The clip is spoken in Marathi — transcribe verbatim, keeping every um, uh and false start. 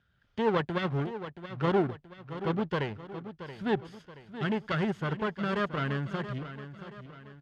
ते वटवाघूळ, गरुड, कबुतरे, स्विफ्ट आणि काही सरपटणाऱ्या प्राण्यांसाठी